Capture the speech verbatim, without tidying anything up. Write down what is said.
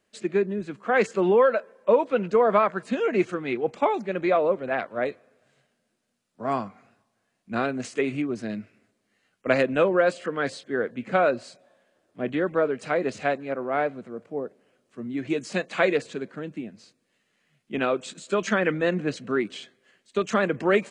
the good news of Christ, the Lord opened a door of opportunity for me. Well, Paul's going to be all over that, right? Wrong. Not in the state he was in. But I had no rest for my spirit because my dear brother Titus hadn't yet arrived with a report from you. He had sent Titus to the Corinthians. You know, still trying to mend this breach. Still trying to break